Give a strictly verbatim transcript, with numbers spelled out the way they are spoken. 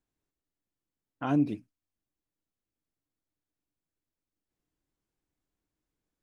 عندي.